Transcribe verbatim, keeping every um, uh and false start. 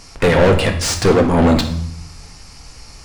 They all kept still a moment.